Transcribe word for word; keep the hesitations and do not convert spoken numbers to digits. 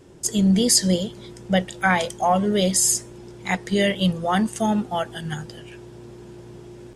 in this way, but I always appear in one form or another.